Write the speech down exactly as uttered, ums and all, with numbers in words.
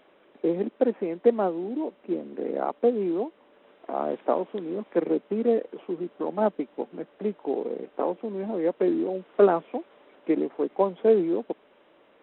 es el presidente Maduro quien le ha pedido a Estados Unidos que retire sus diplomáticos. Me explico, Estados Unidos había pedido un plazo que le fue concedido